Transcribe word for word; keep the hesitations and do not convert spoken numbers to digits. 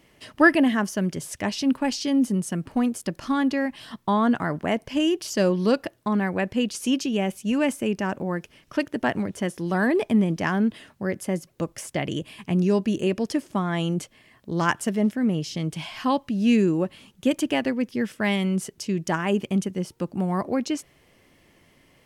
We're going to have some discussion questions and some points to ponder on our webpage. So look on our webpage, c g s u s a dot org, click the button where it says Learn, and then down where it says Book Study, and you'll be able to find lots of information to help you get together with your friends to dive into this book more, or just